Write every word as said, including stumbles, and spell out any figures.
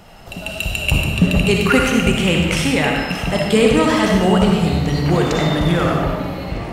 It quickly became clear that Gabriel had more in him than wood and manure.